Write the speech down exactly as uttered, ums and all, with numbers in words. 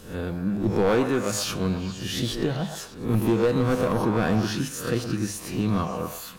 ähm, Gebäude, was schon Geschichte hat. Und wir werden heute auch über ein geschichtsträchtiges Thema auf